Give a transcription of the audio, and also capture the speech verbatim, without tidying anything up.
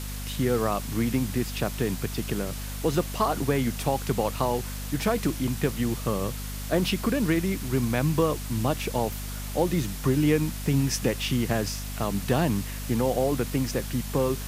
tear up reading this chapter in particular was the part where you talked about how you tried to interview her and she couldn't really remember much of all these brilliant things that she has um, done, you know, all the things that people